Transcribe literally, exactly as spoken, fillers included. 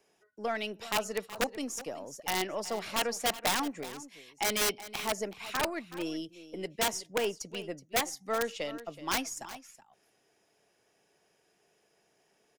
learning positive coping skills and also how to set boundaries. And it has empowered me in the best way to be the best version of myself.